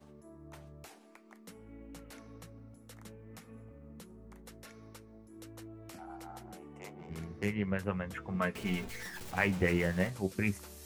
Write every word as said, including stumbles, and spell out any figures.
Entendi mais ou menos como é que a ideia, né? O princípio